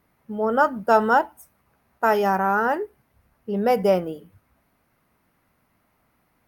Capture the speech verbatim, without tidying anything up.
منظمة طيران المدني